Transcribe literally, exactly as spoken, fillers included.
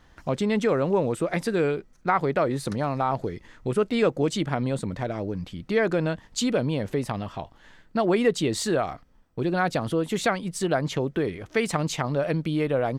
哦，今天就有人问我说，哎，这个拉回到底是什么样的拉回？我说，第一个，国际盘没有什么太大的问题；第二个呢，基本面也非常的好。那唯一的解释啊，我就跟他讲说，就像一支篮球队，非常强的 N B A 的篮